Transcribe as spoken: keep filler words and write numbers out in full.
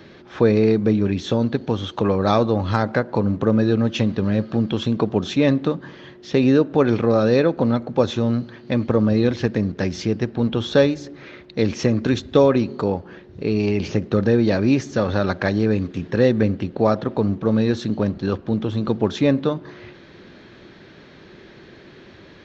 fue Bello Horizonte, Pozos Colorados, Don Jaca con un promedio de un ochenta y nueve punto cinco por ciento, seguido por El Rodadero con una ocupación en promedio del setenta y siete punto seis por ciento, el Centro Histórico, eh, el sector de Bellavista, o sea la calle veintitrés, veinticuatro con un promedio de cincuenta y dos punto cinco por ciento,